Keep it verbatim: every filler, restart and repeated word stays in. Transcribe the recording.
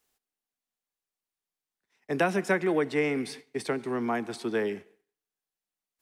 And that's exactly what James is trying to remind us today.